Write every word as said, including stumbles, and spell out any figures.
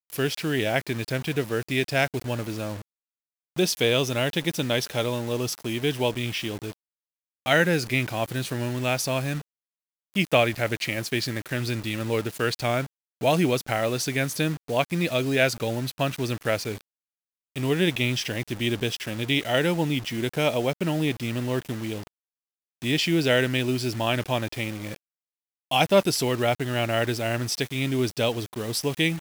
first to react and attempt to divert the attack with one of his own. This fails, and Arta gets a nice cuddle in Lilith's cleavage while being shielded. Arta has gained confidence from when we last saw him. He thought he'd have a chance facing the Crimson Demon Lord the first time. While he was powerless against him, blocking the ugly-ass Golem's punch was impressive. In order to gain strength to beat Abyss Trinity, Arta will need Judica, a weapon only a Demon Lord can wield. The issue is Arta may lose his mind upon attaining it. I thought the sword wrapping around Arta's arm and sticking into his delt was gross looking,